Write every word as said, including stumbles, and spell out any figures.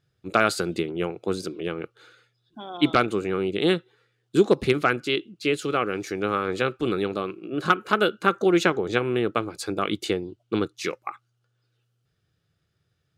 我们大家省点用，或是怎么样用。一般族群用一点，因为如果频繁接接触到人群的话，好像不能用到它它的它过滤效果，好像没有办法撑到一天那么久吧。